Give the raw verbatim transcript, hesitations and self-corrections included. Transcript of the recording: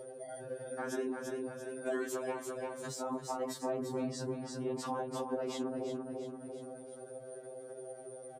There is a reason for some unexplained reason, the entire population